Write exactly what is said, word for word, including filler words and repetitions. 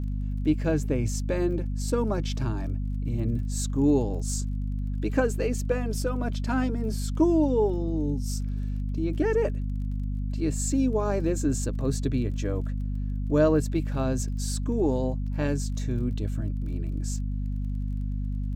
Because they spend so much time in schools. Because they spend so much time in schools. Do you get it? Do you see why this is supposed to be a joke? Well, it's because school has two different meanings.